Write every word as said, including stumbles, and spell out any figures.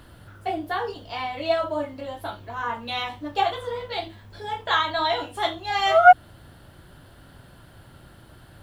เป็นเจ้าหญิงแอเรียลบนเรือสำราญไงแล้วแกก็จะได้เป็นเพื่อนปลาน้อยของฉันไง